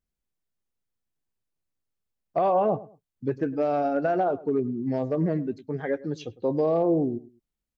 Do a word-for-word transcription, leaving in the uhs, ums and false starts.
اه اه بتبقى لا لا كل معظمهم بتكون حاجات متشطبة